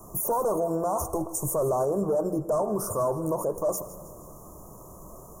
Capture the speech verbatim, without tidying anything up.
Forderung Nachdruck zu verleihen, werden die Daumenschrauben noch etwas